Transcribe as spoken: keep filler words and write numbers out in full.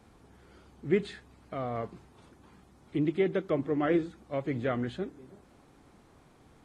which uh, indicate the compromise of examination